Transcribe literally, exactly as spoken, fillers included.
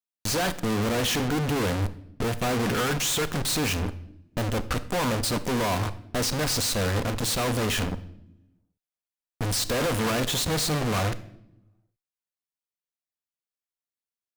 exactly what I should be doing if I would urge circumcision and the performance of the law as necessary unto salvation, instead of righteousness and life,